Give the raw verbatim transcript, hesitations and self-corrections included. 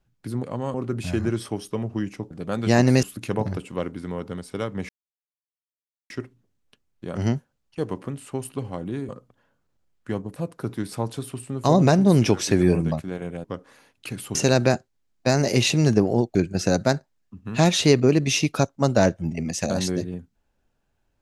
Bizim ama orada bir Aha. şeyleri soslama huyu çok. Ben de çok Yani mes soslu kebap da var bizim orada mesela meşhur. hı Ya hı. kebapın soslu hali ya bu tat katıyor. Salça sosunu falan Ama ben de çok onu çok sever bizim seviyorum bak. oradakiler herhalde. Ke sos. Mesela ben ben eşimle de o mesela ben Hı hı. her şeye böyle bir şey katma derdindeyim mesela Ben de işte. öyleyim.